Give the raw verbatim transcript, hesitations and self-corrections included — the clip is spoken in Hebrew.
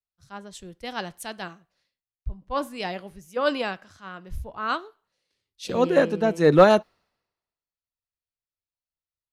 חזה שהוא יותר על הצד הפומפוזי, האירוויזיוניה, ככה מפואר. שעוד, אתה יודעת, זה לא היה